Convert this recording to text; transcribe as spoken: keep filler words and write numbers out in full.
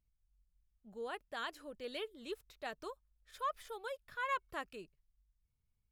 গোয়ার তাজ হোটেলের লিফ্টটা তো সবসময়ই খারাপ থাকে।